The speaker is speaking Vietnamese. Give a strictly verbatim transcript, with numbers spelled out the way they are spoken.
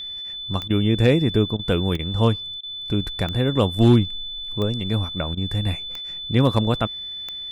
Mặc dù như thế thì tôi cũng tự nguyện thôi. Tôi cảm thấy rất là vui với những cái hoạt động như thế này. Nếu mà không có tâm